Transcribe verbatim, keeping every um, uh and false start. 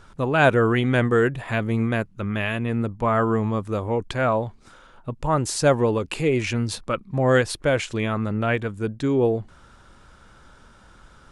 The latter remembered having met the man in the barroom of the hotel upon several occasions, but more especially on the night of the duel.